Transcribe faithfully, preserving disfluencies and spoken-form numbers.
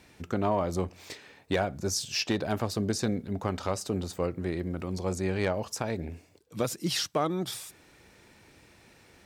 Genau, also ja, das steht einfach so ein bisschen im Kontrast und das wollten wir eben mit unserer Serie auch zeigen. Was ich spannend